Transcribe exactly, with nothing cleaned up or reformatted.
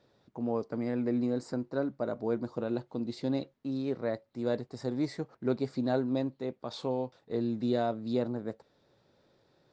como también el del nivel central para poder mejorar las condiciones y reactivar este servicio, lo que finalmente pasó el día viernes de esta